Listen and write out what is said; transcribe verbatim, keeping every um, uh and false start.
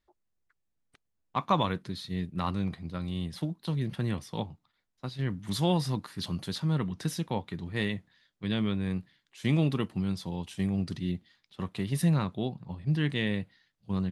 아까 말했듯이 나는 굉장히 소극적인 편이어서 사실 무서워서 그 전투에 참여를 못했을 것 같기도 해. 왜냐면은 주인공들을 보면서 주인공들이 저렇게 희생하고 어, 힘들게 고난을